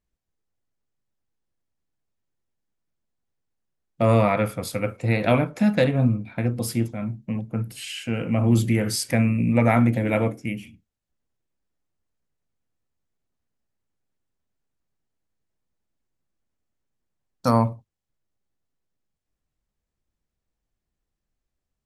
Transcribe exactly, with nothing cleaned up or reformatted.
اه عارفها بس لعبتها او لعبتها تقريبا حاجات بسيطة يعني ما كنتش مهووس بيها، بس كان ولاد عمي كانوا بيلعبوها كتير. اه